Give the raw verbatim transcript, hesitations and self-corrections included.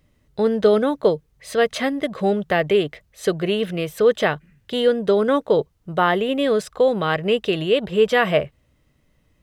उन दोनों को, स्वच्छन्द घूमता देख, सुग्रीव ने सोचा, कि उन दोनों को, बाली ने उसको मारने के लिए भेजा है।